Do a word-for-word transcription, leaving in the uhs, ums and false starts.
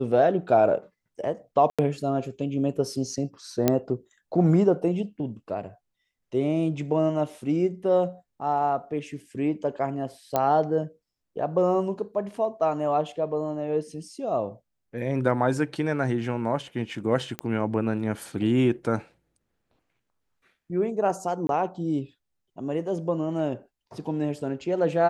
Velho, cara, é top o restaurante, atendimento assim cem por cento. Comida tem de tudo, cara. Tem de banana frita, a peixe frito, a carne assada. E a banana nunca pode faltar, né? Eu acho que a banana é o essencial. É, ainda mais aqui, né, na região norte, que a gente gosta de comer uma bananinha frita. E o engraçado lá é que a maioria das bananas que se come no restaurante, ela já